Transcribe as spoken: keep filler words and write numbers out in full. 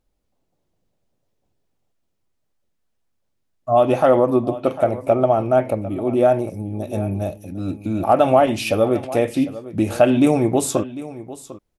اه، دي حاجة برضو الدكتور كان اتكلم عنها. كان بيقول يعني ان ان ال- عدم وعي الشباب الكافي بيخليهم يبصوا